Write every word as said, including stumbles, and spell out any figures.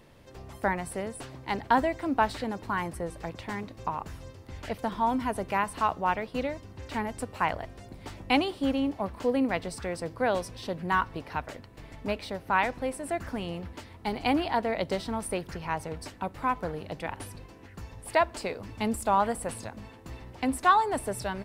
Furnaces and other combustion appliances are turned off. If the home has a gas hot water heater, turn it to pilot. Any heating or cooling registers or grills should not be covered. Make sure fireplaces are clean and any other additional safety hazards are properly addressed. Step two, install the system. Installing the system